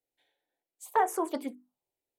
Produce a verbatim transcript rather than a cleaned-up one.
So that's all for today.